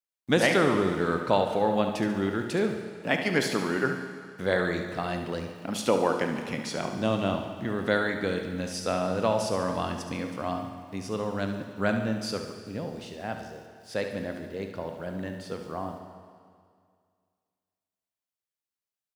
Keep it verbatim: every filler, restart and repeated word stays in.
Mister Reuter, call four one two Reuter two. Thank you, Mister Reuter. Very kindly. I'm still working the kinks out. No, no, you were very good in this. Uh, it also reminds me of Ron. These little rem- remnants of, you know what we should have is a segment every day called Remnants of Ron.